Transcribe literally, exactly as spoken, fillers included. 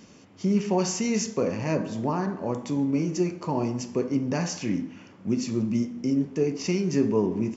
he foresees perhaps one or two major coins per industry which will be interchangeable with